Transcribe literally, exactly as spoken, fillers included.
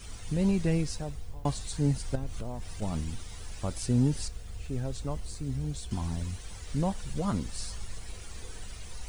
Many days have passed since that dark one, but since she has not seen him smile, not once.